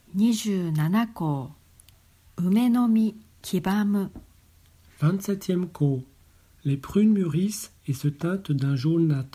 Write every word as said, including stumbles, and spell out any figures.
にじゅうななこう梅の実黄ばむ。vingt-septième cours. Les prunes mûrissent et se teintent d'un jaunâtre.